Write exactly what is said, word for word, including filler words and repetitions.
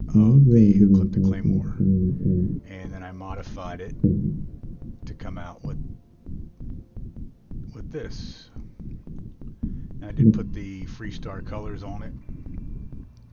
of the Who Clipped the Claymore, and then I modified it to come out with with this. I did put the Freestar colors on it,